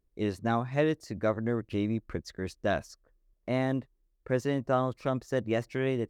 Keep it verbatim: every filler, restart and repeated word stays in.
It is now headed to Governor J B Pritzker's desk. And President Donald Trump said yesterday that